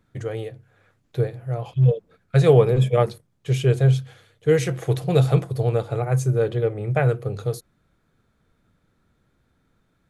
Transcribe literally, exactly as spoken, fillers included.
专业。对，然后而且我那个学校就是它是就是是普通的、很普通的、很垃圾的这个民办的本科。